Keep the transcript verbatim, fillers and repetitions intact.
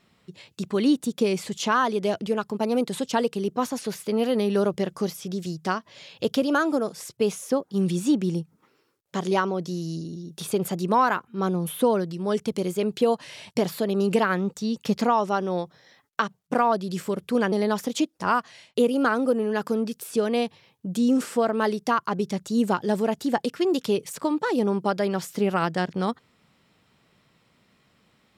di politiche sociali e di un accompagnamento sociale che li possa sostenere nei loro percorsi di vita e che rimangono spesso invisibili. Parliamo di, di senza dimora, ma non solo, di molte per esempio persone migranti che trovano approdi di fortuna nelle nostre città e rimangono in una condizione di informalità abitativa, lavorativa e quindi che scompaiono un po' dai nostri radar, no?